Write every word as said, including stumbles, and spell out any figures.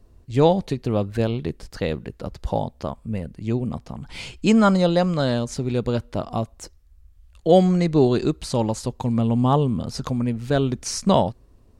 Jag tyckte det var väldigt trevligt att prata med Jonathan. Innan jag lämnar er så vill jag berätta att om ni bor i Uppsala, Stockholm eller Malmö så kommer ni väldigt snart